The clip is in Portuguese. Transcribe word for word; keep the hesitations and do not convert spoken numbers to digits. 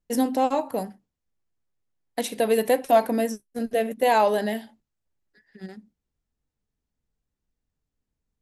Eles não tocam? Acho que talvez até toca, mas não deve ter aula, né? Uhum.